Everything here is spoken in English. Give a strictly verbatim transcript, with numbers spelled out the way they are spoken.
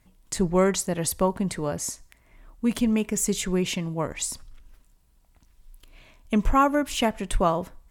to words that are spoken to us, we can make a situation worse. In Proverbs chapter twelve,